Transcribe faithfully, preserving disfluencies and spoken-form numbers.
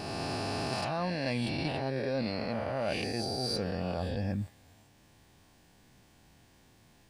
him.